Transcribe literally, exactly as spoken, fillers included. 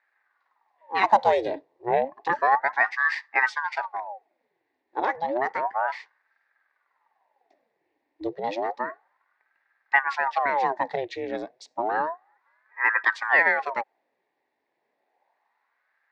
Ako to ide? No, ty chlape kričíš, ale si nečerpal. A ak dlho netenkneš? Dupneš na to? Tak myslím, že manželka kričí, že spala? Lebo tak som nevedel, že to